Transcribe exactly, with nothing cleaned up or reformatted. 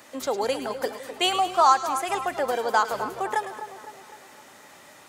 என்ற ஒரே நோக்கில் திமுக ஆட்சி செயல்பட்டு வருவதாகவும் குற்றம்